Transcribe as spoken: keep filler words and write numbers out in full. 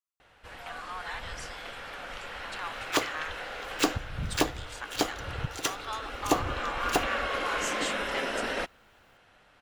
然后他就是叫我去他住的地方这样，我说哦好啊，那我要私讯这样子。